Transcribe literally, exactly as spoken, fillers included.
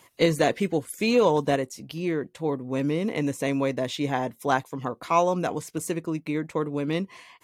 is that people feel that it's geared toward women in the same way that she had flack from her column that was specifically geared toward women.